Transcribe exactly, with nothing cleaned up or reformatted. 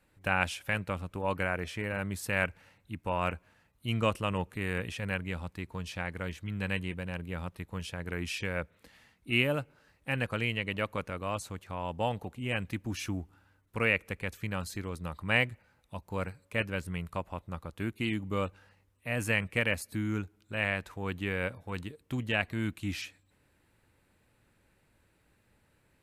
fenntartható agrár és élelmiszer, ipar, ingatlanok és energiahatékonyságra is, minden egyéb energiahatékonyságra is él. Ennek a lényege gyakorlatilag az, hogyha a bankok ilyen típusú projekteket finanszíroznak meg, akkor kedvezményt kaphatnak a tőkéjükből. Ezen keresztül lehet, hogy, hogy tudják ők is